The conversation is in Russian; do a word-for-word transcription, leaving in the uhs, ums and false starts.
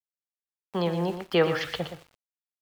Дневник девушки.